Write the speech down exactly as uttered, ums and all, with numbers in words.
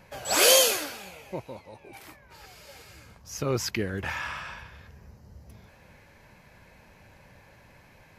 Oh, so scared.